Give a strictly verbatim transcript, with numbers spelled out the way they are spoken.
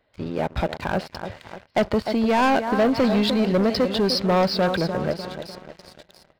the uh, podcast. At the C I A, events are usually limited to a small circle of investors.